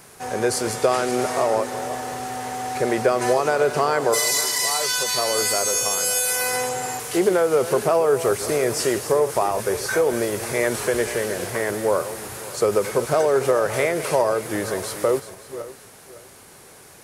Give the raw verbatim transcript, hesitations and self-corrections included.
And this is done, uh, can be done one at a time or five propellers at a time. Even though the propellers are C N C profiled, they still need hand finishing and hand work. So the propellers are hand carved using spokes